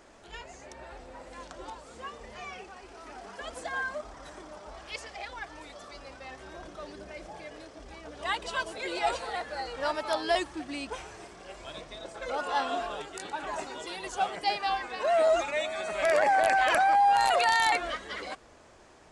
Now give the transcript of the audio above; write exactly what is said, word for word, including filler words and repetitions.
Tot zo! Is het heel erg moeilijk te vinden in Bergen? We komen toch even een keer opnieuw proberen met kijk eens wat voor jullie over hebben. Wel met een leuk publiek. Wat een... Zien jullie zo meteen wel in Bergen?